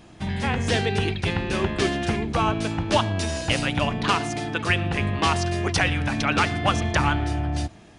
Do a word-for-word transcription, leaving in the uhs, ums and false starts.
Casimini it did no good to run. Whatever your task, the grim pig mask will tell you that your life was done.